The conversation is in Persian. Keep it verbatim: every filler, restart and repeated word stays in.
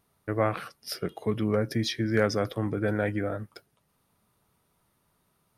یه وقت کدورتی چیزی ازتون به دل نگیرند